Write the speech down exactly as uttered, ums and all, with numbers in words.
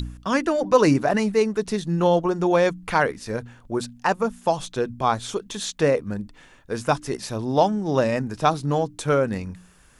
I don't believe anything that is noble in the way of character was ever fostered by such a statement as that it's a long lane that has no turning.